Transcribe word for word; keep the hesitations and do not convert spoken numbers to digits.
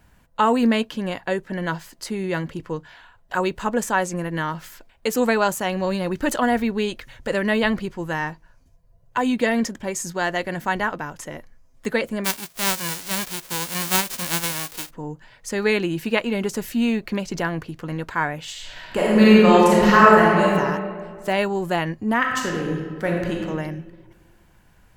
Are we making it open enough to young people? Are we publicising it enough? It's all very well saying, well, you know, we put it on every week, but there are no young people there. Are you going to the places where they're going to find out about it? The great thing about East Belden is young people inviting other young people. So really, if you get, you know, just a few committed young people in your parish, get them really involved, empower them with that, they will then naturally bring people in.